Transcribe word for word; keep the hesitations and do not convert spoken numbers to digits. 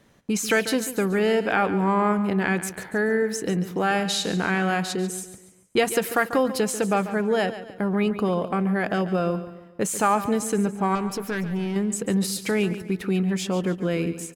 He stretches the rib out long and adds curves and flesh and eyelashes. Yes, a freckle just above her lip, a wrinkle on her elbow, a softness in the palms of her hands, and a strength between her shoulder blades.